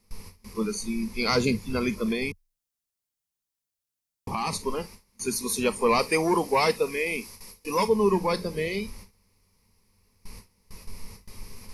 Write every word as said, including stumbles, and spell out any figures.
coisa assim. Tem a Argentina ali também. Churrasco, né? Não sei se você já foi lá. Tem o Uruguai também. E logo no Uruguai também